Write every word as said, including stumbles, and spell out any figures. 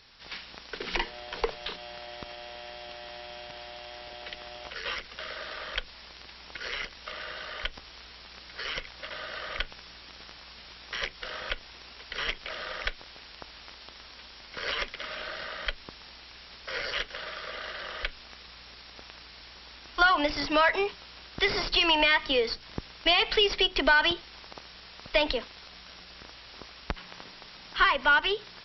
Missus Martin, this is Jimmy Matthews. May I please speak to Bobby? Thank you. Hi, Bobby.